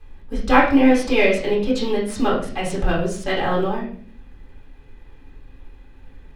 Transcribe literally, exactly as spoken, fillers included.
With dark, narrow stairs and a kitchen that smokes, I suppose, said Eleanor.